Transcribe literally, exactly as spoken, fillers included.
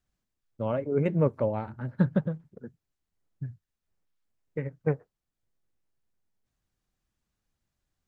Nó lại ưa hết mực cậu ạ.